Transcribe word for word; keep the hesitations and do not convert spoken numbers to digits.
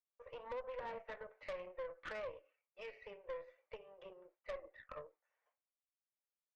immobilize and obtain their prey using their stinging tentacles.